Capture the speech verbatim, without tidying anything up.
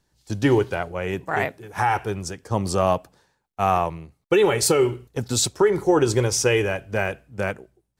to do it that way. It, right. it, it happens. It comes up. Um, but anyway, so if the Supreme Court is going to say that that that